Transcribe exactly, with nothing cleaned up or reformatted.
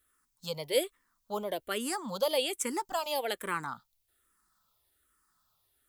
என்னது, உன்னோட பையன் முதலைய செல்லப்பிராணியா வளர்க்கறானா?